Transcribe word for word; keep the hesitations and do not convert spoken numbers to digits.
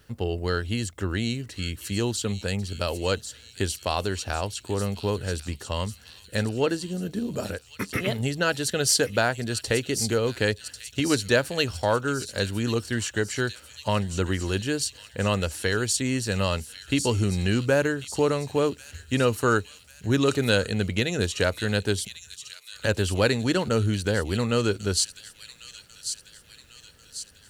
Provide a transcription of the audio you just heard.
where he's grieved. He feels some things about what his father's house, quote unquote, has become. And what is he going to do about it? Yep. He's not just going to sit back and just take it and go, okay. He was definitely harder, as we look through Scripture, on the religious and on the Pharisees and on people who knew better, quote unquote. You know, for we look in the in the beginning of this chapter and at this at this wedding, we don't know who's there. We don't know that this.